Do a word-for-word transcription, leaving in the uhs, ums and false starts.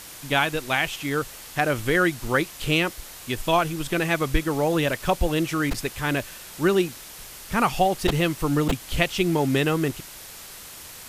guy that last year had a very great camp. You thought he was going to have a bigger role. He had a couple injuries that kind of really kind of halted him from really catching momentum and